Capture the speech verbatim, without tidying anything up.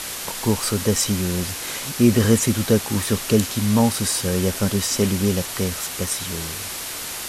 course audacieuse et dressé tout à coup sur quelque immense seuil afin de saluer la terre spacieuse.